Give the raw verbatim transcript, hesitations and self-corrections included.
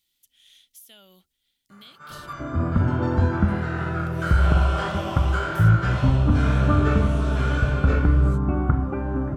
So, Nick...